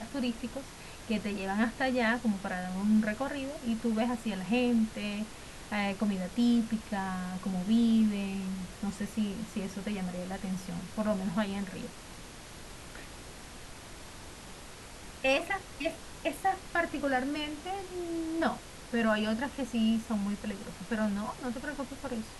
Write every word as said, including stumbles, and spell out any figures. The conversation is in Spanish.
turísticos que te llevan hasta allá como para dar un recorrido y tú ves así a la gente, eh, comida típica, cómo viven. No sé si, si eso te llamaría la atención, por lo menos ahí en Río. Esas, es, esas particularmente no, pero hay otras que sí son muy peligrosas, pero no, no te preocupes por eso.